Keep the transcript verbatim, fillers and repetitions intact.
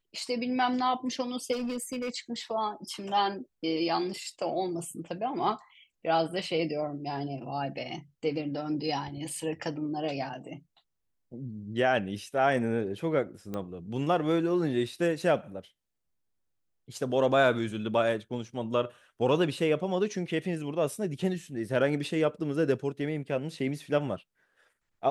İşte bilmem ne yapmış, onun sevgilisiyle çıkmış falan, içimden e, yanlış da olmasın tabii ama biraz da şey diyorum yani, vay be, devir döndü yani, sıra kadınlara geldi. Yani işte aynen öyle. Çok haklısın abla. Bunlar böyle olunca işte şey yaptılar. İşte Bora bayağı bir üzüldü. Bayağı hiç konuşmadılar. Bora da bir şey yapamadı çünkü hepimiz burada aslında diken üstündeyiz. Herhangi bir şey yaptığımızda deport yeme imkanımız, şeyimiz falan var.